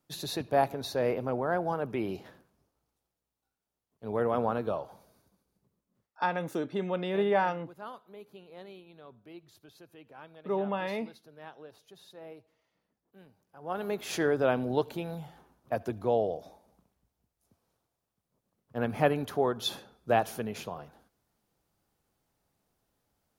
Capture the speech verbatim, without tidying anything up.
Just to sit back and say, am I where I want to be? And where do I want to go? อ่านหนังสือพิมพ์วันนี้หรือยังรู้ไหม Just say, I want to make sure that I'm looking at the goal and I'm heading towards that finish line.